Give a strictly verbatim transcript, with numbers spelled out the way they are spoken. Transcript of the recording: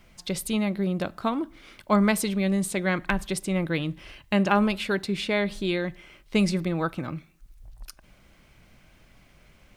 justina green dot com or message me on Instagram at justina green, and I'll make sure to share here things you've been working on.